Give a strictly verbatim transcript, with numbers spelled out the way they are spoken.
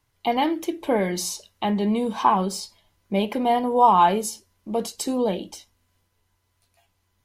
An empty purse and a new house make a man wise, but too late.